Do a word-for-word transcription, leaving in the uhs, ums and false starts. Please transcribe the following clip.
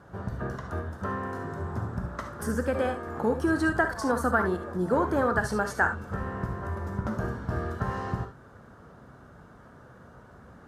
続けて高級住宅地のそばにに号店を出しました。